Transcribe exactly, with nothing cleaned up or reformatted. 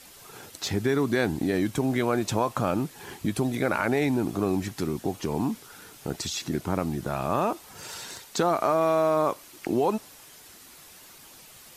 제대로 된 예, 유통기간이 정확한 유통기간 안에 있는 그런 음식들을 꼭 좀 어, 드시길 바랍니다. 자, 아, 원